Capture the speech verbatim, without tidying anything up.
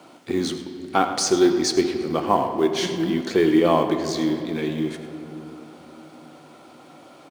who's absolutely speaking from the heart, which mm-hmm. you clearly are, because you you know you've